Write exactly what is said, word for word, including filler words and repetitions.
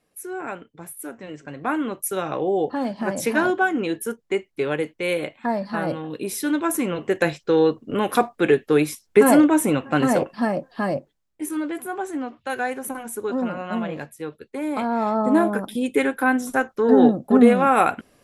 ツアー、バスツアーっていうんですかね、バンのツアーを、はいはいはい、違うバンに移ってって言われて、はいはい、あの一緒のバスに乗ってた人のカップルと別のバスに乗ったんですよ。はいはいはい、でその別のバスに乗ったガイドさんがすごいカナダなまりが強くて、うんうん、でなんか聞いてる感じだと、うんうん、これは